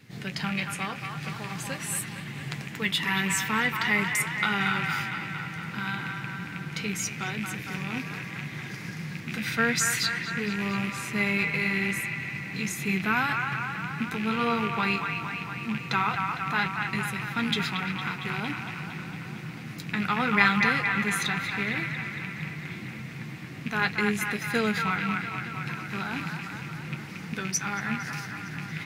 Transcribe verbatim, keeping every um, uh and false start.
the tongue itself, the glossus, which has five types of uh, taste buds, if you will. The first we will say is, you see that? The little white dot, that is a fungiform papilla. And all around it, this stuff here, that is the filiform papilla. Those are.